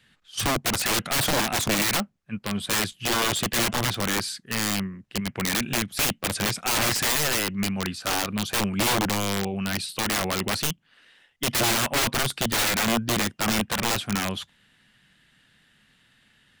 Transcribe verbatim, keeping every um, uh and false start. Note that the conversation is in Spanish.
súper cerca a su, a su manera. Entonces yo sí tengo profesores eh, que me ponían el, sí, parciales A B C de memorizar, no sé, un libro, una historia o algo así. Y tenía otros que ya eran directamente relacionados